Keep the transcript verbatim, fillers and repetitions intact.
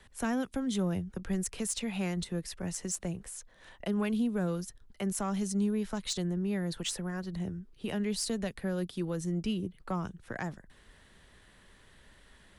Silent from joy, the prince kissed her hand to express his thanks, and when he rose and saw his new reflection in the mirrors which surrounded him, he understood that Curlicue was indeed gone forever.